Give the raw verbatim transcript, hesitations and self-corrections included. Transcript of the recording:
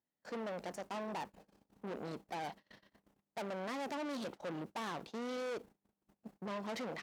ขึ้นมันก็จะต้องแบบหงุดหงิดแต่แต่มันน่าจะต้องมีเหตุผลหรือเปล่าที่น้องเขาถึงท